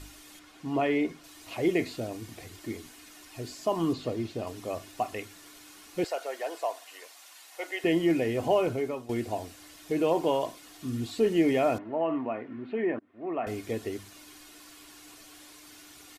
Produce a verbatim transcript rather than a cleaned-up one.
唔係體力上嘅疲倦，係心水上嘅乏力。佢實在忍受唔住，佢決定要離開佢嘅會堂，去到一個唔需要有人安慰、唔需要有人鼓勵嘅地方。